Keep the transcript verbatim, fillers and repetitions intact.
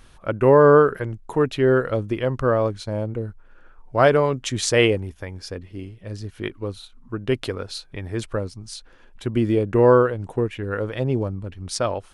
adorer and courtier of the Emperor Alexander, why don't you say anything, said he, as if it was ridiculous in his presence to be the adorer and courtier of anyone but himself.